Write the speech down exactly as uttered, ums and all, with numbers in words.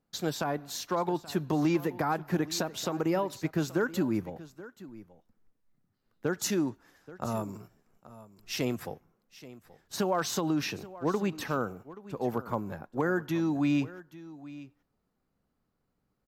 side struggle to believe that God could accept somebody else because they're too evil. They're too um, shameful. So our solution, where do we turn to overcome that? Where do we